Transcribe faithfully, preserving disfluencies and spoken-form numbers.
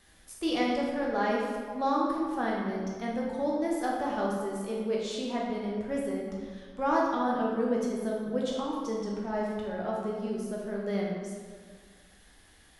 The end of her life, long confinement, and the coldness of the houses in which she had been imprisoned, brought on a rheumatism which often deprived her of the use of her limbs.